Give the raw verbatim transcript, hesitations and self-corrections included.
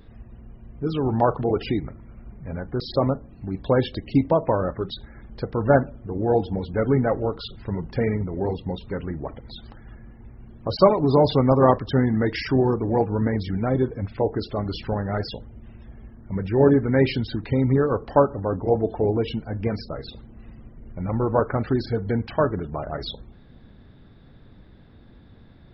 This is a remarkable achievement, and at this summit, we pledge to keep up our efforts to prevent the world's most deadly networks from obtaining the world's most deadly weapons. A summit was also another opportunity to make sure the world remains united and focused on destroying ISIL. A majority of the nations who came here are part of our global coalition against ISIL. A number of our countries have been targeted by ISIL.